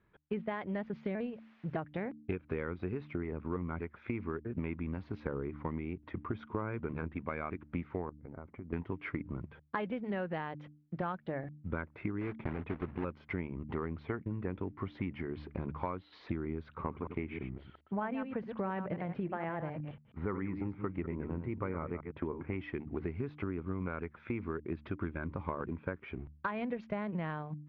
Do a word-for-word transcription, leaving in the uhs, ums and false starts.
Is that necessary, doctor? If there's a history of rheumatic fever, it may be necessary for me to prescribe an antibiotic before and after dental treatment. I didn't know that, doctor. Bacteria can enter the bloodstream during certain dental procedures and cause serious complications. Why do you prescribe an antibiotic? The reason for giving an antibiotic to a patient with a history of rheumatic fever is to prevent a heart infection. I understand now.